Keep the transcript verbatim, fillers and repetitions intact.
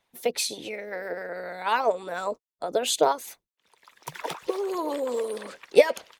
fix your, I don't know, other stuff? Ooh, yep,